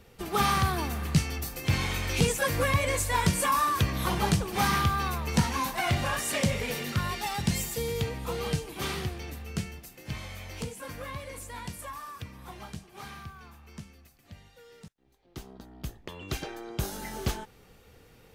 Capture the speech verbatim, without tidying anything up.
Wow, he's the greatest dancer. Oh, wow, that I've ever seen. I've ever seen. Oh, he's the greatest dancer. Oh, wow.